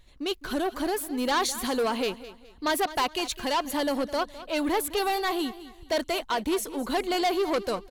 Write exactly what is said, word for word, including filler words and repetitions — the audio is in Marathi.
मी खरोखरच निराश झालो आहे. माझं पॅकेज खराब झालं होतं एवढंच केवळ नाही, तर ते आधीच उघडलेलंही होतं.